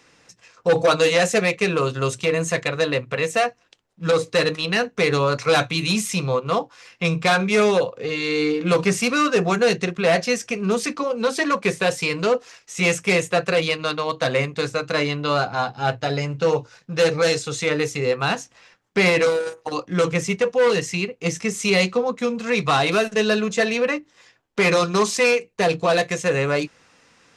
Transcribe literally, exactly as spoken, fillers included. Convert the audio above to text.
O cuando ya se ve que los, los quieren sacar de la empresa, los terminan, pero rapidísimo, ¿no? En cambio, eh, lo que sí veo de bueno de Triple H es que no sé cómo, no sé lo que está haciendo, si es que está trayendo a nuevo talento, está trayendo a, a, a talento de redes sociales y demás, pero lo que sí te puedo decir es que sí hay como que un revival de la lucha libre, pero no sé tal cual a qué se debe ahí.